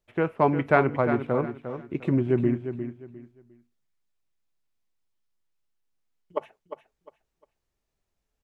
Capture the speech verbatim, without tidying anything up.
Son bir tane paylaşalım. İkimize bir.